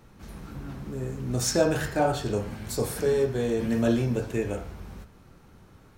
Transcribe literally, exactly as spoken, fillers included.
נושא המחקר שלו, צופה בנמלים בטבע.